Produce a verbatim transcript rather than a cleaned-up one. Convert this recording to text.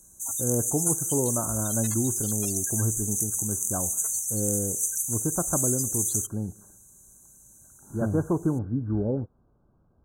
É, como você falou na, na, na indústria, no, como representante comercial, é, você está trabalhando todos os seus clientes? E Sim. até soltei um vídeo ontem